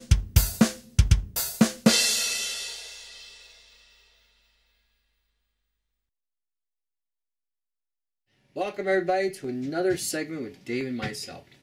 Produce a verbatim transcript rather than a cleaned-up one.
Welcome everybody to another segment with Dave and myself.